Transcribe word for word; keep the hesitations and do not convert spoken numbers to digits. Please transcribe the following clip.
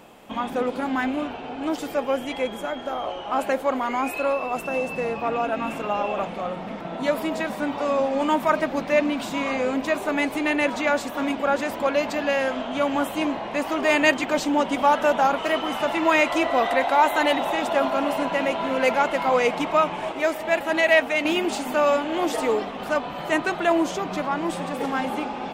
Să lucrăm mai mult, nu știu să vă zic exact, dar asta e forma noastră, asta este valoarea noastră la ora actuală. Eu, sincer, sunt un om foarte puternic și încerc să mențin energia și să-mi încurajez colegele. Eu mă simt destul de energică și motivată, dar trebuie să fim o echipă. Cred că asta ne lipsește, încă nu suntem legate ca o echipă. Eu sper să ne revenim și să, nu știu, să se întâmple un șoc, ceva, nu știu ce să mai zic.